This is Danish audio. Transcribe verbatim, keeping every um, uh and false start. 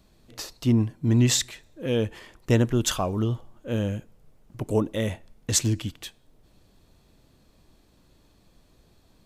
Din menisk, øh, den er blevet travlet øh, på grund af, af slidgigt.